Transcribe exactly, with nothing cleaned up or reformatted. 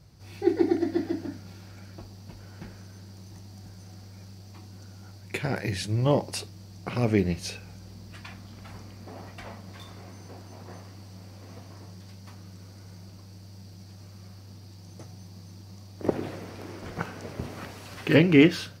Cat is not having it. Genghis.